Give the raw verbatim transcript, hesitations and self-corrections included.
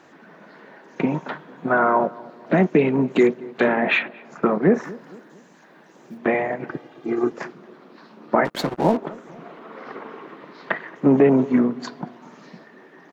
Okay, now type in get dash service, then use pipe support, and then use